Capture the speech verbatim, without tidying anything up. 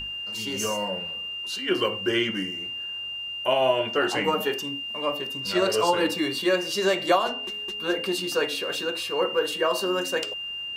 She's young. She is a baby. Um, thirteen. I'm going fifteen. I'm going fifteen. She nah, looks older too. She looks, she's like young, because she's like short. She looks short, but she also looks like